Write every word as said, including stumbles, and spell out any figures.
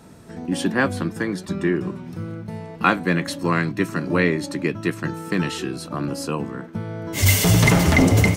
You should have some things to do. I've been exploring different ways to get different finishes on the silver.